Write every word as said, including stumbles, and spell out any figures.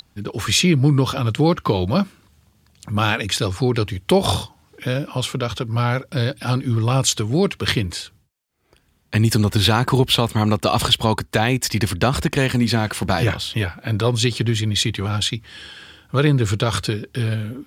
De officier moet nog aan het woord komen. Maar ik stel voor dat u toch eh, als verdachte maar eh, aan uw laatste woord begint. En niet omdat de zaak erop zat, maar omdat de afgesproken tijd die de verdachte kreeg in die zaak voorbij ja, was. Ja, en dan zit je dus in een situatie waarin de verdachte uh,